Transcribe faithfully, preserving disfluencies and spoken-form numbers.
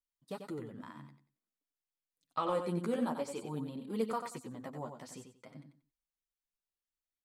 ja kylmään. Aloitin kylmävesiuinnin yli kaksikymmentä vuotta sitten.